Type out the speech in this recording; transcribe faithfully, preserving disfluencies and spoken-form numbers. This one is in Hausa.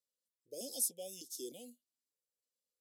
bayan asubahi kenan.